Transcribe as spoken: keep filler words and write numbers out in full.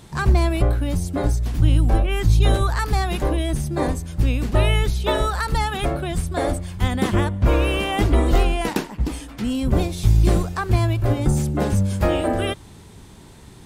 A Merry Christmas, we wish you a Merry Christmas. We wish you a Merry Christmas and a Happy New Year. We wish you a Merry Christmas.